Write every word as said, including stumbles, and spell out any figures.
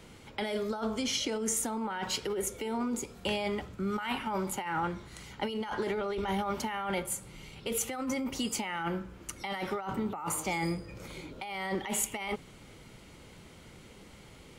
And I love this show so much. It was filmed in my hometown. I mean, not literally my hometown. It's it's filmed in P-Town, and I grew up in Boston. And I spent